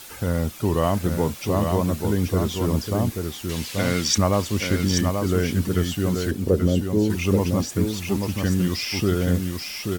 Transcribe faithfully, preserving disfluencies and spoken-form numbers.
tura wyborcza była na tyle interesująca, znalazło się w niej tyle interesujących fragmentów, że można z tym współczuciem już